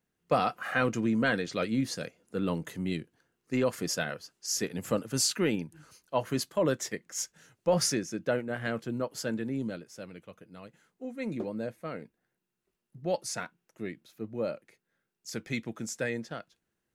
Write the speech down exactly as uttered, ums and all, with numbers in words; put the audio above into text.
But how do we manage, like you say, the long commute, the office hours, sitting in front of a screen, office politics, bosses that don't know how to not send an email at seven o'clock at night or ring you on their phone, WhatsApp groups for work so people can stay in touch?